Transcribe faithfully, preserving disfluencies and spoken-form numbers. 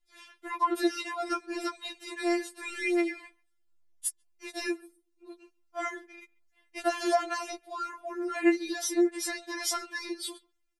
Era la lana de poder volver y hacer que se interesante en su